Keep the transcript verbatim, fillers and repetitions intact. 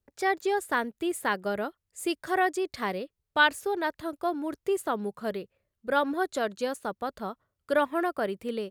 ଆଚାର୍ଯ୍ୟ ଶାନ୍ତିସାଗର ଶିଖରଜୀଠାରେ ପାର୍ଶ୍ୱନାଥଙ୍କ ମୂର୍ତ୍ତି ସମ୍ମୁଖରେ ବ୍ରହ୍ମଚର୍ଯ୍ୟ ଶପଥ ଗ୍ରହଣ କରିଥିଲେ ।